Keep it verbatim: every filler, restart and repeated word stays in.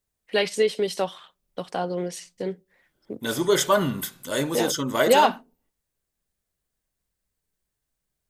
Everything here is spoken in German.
Vielleicht sehe ich mich doch, doch da so ein bisschen. Na, super spannend. Ja, ich muss jetzt Ja. schon weiter. Ja,